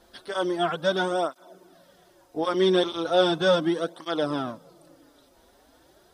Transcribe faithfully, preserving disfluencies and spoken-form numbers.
الأحكام أعدلها ومن الآداب أكملها.